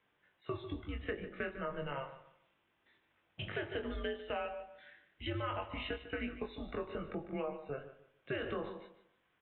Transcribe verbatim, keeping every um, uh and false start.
Co stupnice I Q znamená? I Q sedmdesát, že má asi šest celá osm procenta populace. To je dost.